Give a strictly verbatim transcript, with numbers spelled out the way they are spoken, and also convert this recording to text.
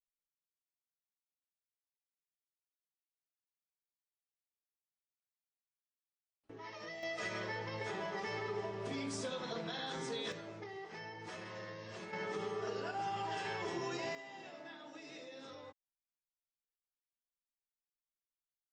Peaks of the mountain.